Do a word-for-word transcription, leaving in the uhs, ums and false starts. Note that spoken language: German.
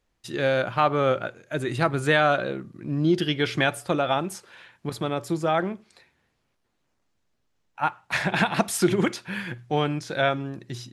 Ich äh, habe, also ich habe sehr äh, niedrige Schmerztoleranz, muss man dazu sagen. A- Absolut. Und ähm, ich